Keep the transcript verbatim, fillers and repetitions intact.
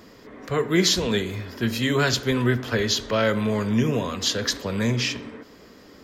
But recently, the view has been replaced by a more nuanced explanation.